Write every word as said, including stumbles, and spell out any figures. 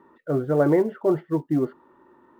els elements constructius